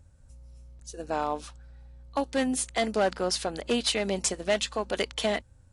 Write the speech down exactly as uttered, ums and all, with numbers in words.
So the valve opens and blood goes from the atrium into the ventricle, but it can't